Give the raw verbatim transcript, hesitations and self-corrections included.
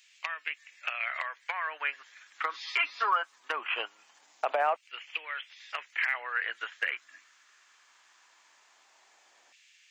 are, be, uh, are borrowing from ignorant notions about the source of power in the state.